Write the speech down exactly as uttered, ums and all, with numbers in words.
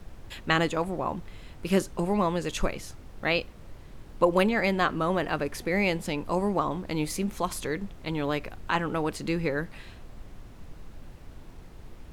manage overwhelm, because overwhelm is a choice, right? But when you're in that moment of experiencing overwhelm and you seem flustered and you're like, I don't know what to do here,